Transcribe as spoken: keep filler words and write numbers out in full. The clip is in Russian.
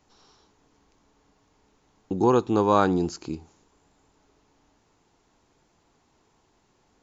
город новоаннинский